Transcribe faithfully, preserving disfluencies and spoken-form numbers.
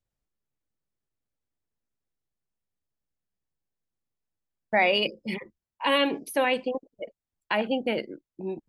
Right. Um, so I think I think that